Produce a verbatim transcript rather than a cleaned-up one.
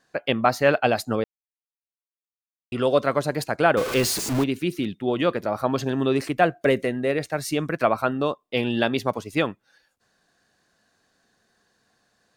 en base a, a las novedades. Y luego otra cosa que está claro, es muy difícil, tú o yo, que trabajamos en el mundo digital, pretender estar siempre trabajando en la misma posición.